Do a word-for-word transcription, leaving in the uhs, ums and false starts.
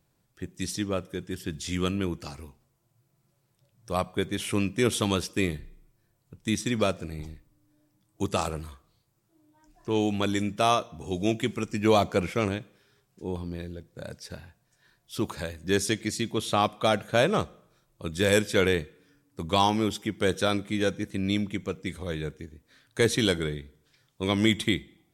फिर तीसरी बात कहती है इसे जीवन में उतारो। तो आप कहते हैं सुनते और समझते हैं, तीसरी बात नहीं है, उतारना। तो मलिनता, भोगों के प्रति जो आकर्षण है वो हमें लगता है अच्छा है, सुख है। जैसे किसी को सांप काट खाए ना और जहर चढ़े तो गांव में उसकी पहचान की जाती थी, नीम की पत्ती खवाई जाती थी, कैसी लग रही होगा, मीठी,